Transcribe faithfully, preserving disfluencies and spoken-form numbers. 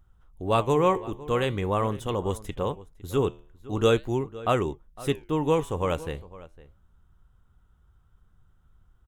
ৱাগড়ৰ উত্তৰে মেৱাৰ অঞ্চল অৱস্থিত, য'ত উদয়পুৰ আৰু চিত্তোৰগড় চহৰ আছে।